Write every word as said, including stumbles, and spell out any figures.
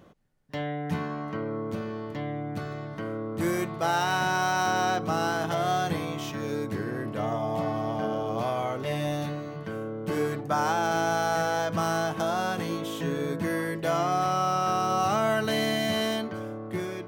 Goodbye, my honey sugar darling. Goodbye, my honey sugar darling.